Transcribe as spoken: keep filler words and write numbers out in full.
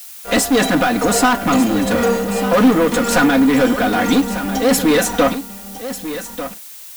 SBS नेपालीको साथमा हुनुहुन्छ। अरु रोचक सामग्रीहरूका लागि एसबीएस डट एसबीएस डट